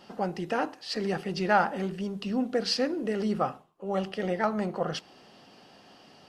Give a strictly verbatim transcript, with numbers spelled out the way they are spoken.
la quantitat se li afegirà el vint-i-u per cent de l'I V A o el que legalment correspongui.